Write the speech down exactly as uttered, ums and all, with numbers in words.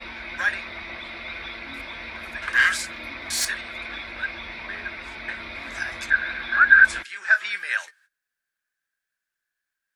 Writing. There's City of Cleveland. Thank you. Hundreds of you have emailed.